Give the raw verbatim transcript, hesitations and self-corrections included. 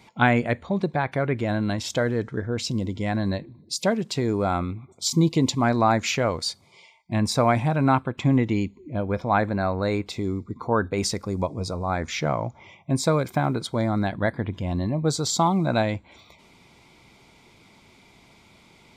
I, I pulled it back out again and I started rehearsing it again, and it started to um, sneak into my live shows. And so I had an opportunity uh, with Live in L A to record basically what was a live show. And so it found its way on that record again. And it was a song that I